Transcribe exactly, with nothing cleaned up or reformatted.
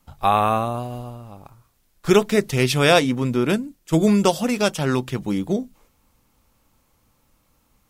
아, 그렇게 되셔야 이분들은 조금 더 허리가 잘록해 보이고